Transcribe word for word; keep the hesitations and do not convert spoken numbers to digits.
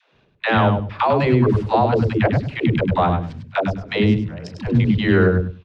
Now, how they were flawlessly executing the plan, that's amazing, right? Sometimes you hear